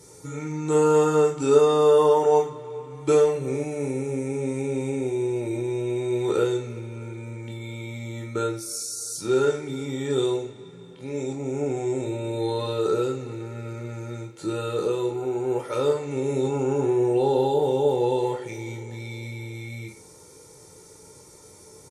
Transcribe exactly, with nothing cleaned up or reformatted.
نادى ربه أني مسني الضر وأنت أرحم الراحمين.